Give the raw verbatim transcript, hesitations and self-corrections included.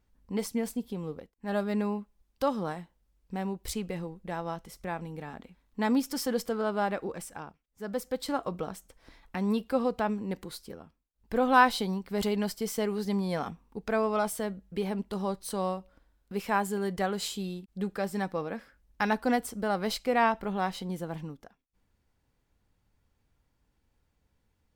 Nesměl s nikým mluvit. Na rovinu tohle mému příběhu dává ty správný grády. Na místo se dostavila vláda U S A. Zabezpečila oblast a nikoho tam nepustila. Prohlášení k veřejnosti se různě měnila. Upravovala se během toho, co vycházely další důkazy na povrch a nakonec byla veškerá prohlášení zavrhnuta.